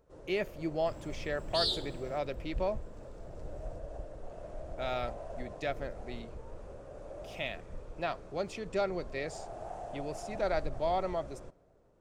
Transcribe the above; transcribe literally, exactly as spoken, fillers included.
if you want to share parts of it with other people, uh, you definitely can. Now, once you're done with this, you will see that at the bottom of the